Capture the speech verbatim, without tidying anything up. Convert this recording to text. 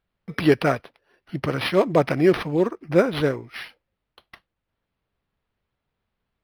pietat, i per això va tenir el favor de Zeus.